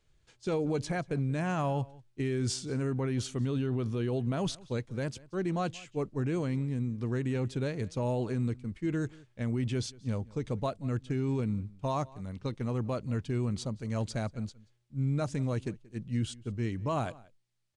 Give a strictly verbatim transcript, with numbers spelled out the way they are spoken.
So what's happened now is, and everybody's familiar with the old mouse click, that's pretty much what we're doing in the radio today. It's all in the computer, and we just, you know, click a button or two and talk, and then click another button or two and something else happens. Nothing like it, it used to be. But